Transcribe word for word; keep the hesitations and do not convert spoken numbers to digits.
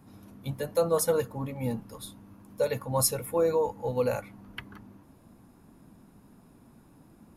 intentando hacer descubrimientos, tales como hacer fuego o volar.